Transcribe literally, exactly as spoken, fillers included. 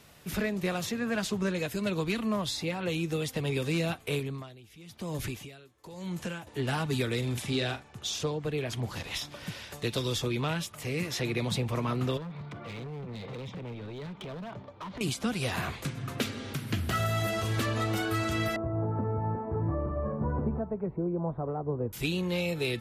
Frente a la sede de la subdelegación del Gobierno se ha leído este mediodía el manifiesto oficial contra la violencia sobre las mujeres. De todo eso y más te seguiremos informando en, en este mediodía que ahora hace historia. Fíjate que si hoy hemos hablado de cine, de